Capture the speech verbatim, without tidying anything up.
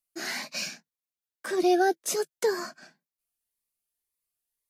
これはちょっと。